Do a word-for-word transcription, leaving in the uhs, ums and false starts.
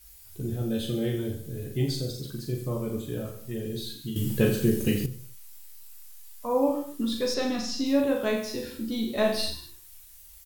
den her nationale indsats, der skal til for at reducere E R S i danske grise. Og nu skal jeg se, om jeg siger det rigtigt, fordi at